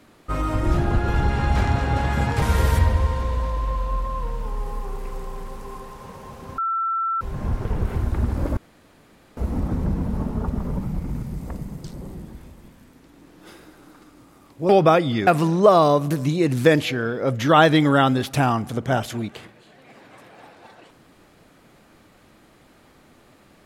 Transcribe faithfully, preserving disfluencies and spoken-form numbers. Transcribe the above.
What about you? I've loved the adventure of driving around this town for the past week.